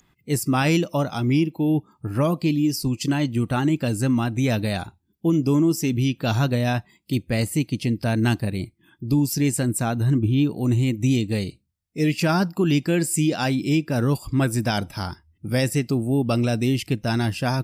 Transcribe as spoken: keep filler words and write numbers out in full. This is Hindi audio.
इस्माइल और अमीर को रॉ के लिए सूचनाएं जुटाने का जिम्मा दिया गया। उन दोनों से भी कहा गया कि पैसे की चिंता न करें, दूसरे संसाधन भी उन्हें दिए गए। इरशाद को लेकर सी आई ए का रुख मजेदार था। वैसे तो वो बांग्लादेश के तानाशाह